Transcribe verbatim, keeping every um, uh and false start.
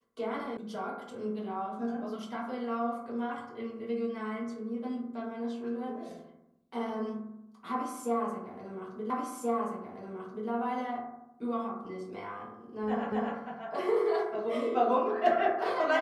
Gerne gejoggt und gelaufen. Ich habe also Staffellauf gemacht in regionalen Turnieren bei meiner Schule. Ähm, habe ich sehr, sehr geil gemacht. Habe ich sehr, sehr geil gemacht. Mittlerweile überhaupt nicht mehr. Ne? Warum? Warum?